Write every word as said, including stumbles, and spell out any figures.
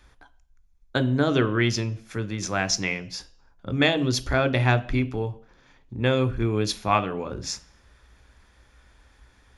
Another reason for these last names. A man was proud to have people know who his father was.